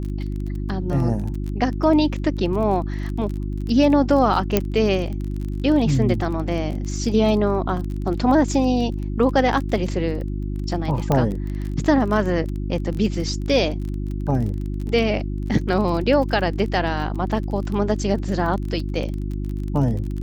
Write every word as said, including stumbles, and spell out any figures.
あえの、え。学校に行く時も、もう家のドア開けて、寮に住んでうん。たので、知り合いの、あ、その友達に廊下で会ったりするじゃないあ、ですか。はい。そしたらまず、えっと、ビズして、はい。で、あの、寮から出たら、またこう友達がずらーっといて、はい。